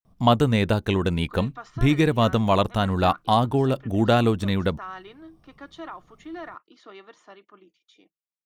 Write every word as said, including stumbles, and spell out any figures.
മതനേതാക്കളുടെ നീക്കം ഭീകരവാദം വളർത്താനുള്ള ആഗോള ഗൂഢാലോചനയുടെ